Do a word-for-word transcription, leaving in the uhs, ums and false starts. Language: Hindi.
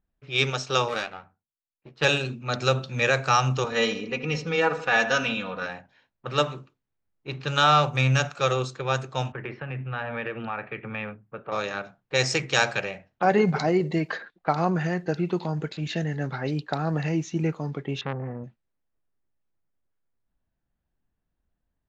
ये मसला हो रहा है ना कि चल मतलब मेरा काम तो है ही, लेकिन इसमें यार फायदा नहीं हो रहा है। मतलब इतना मेहनत करो, उसके बाद कंपटीशन इतना है मेरे मार्केट में, बताओ यार कैसे क्या करें। अरे भाई देख, काम है तभी तो कंपटीशन है ना भाई, काम है इसीलिए कंपटीशन है।